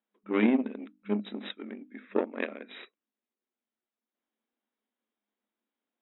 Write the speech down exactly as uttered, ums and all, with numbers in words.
green and crimson swimming before my eyes.